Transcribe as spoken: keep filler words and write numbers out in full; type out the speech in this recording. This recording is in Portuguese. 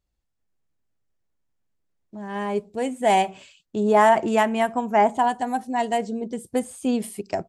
Ai, pois é. E a, e a minha conversa, ela tem uma finalidade muito específica,